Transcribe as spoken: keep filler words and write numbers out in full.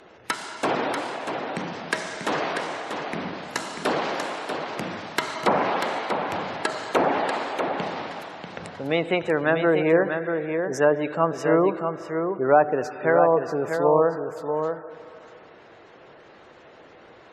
The main thing to remember here, to remember here is as you come through, you come through, the racket is parallel to the floor. To the floor.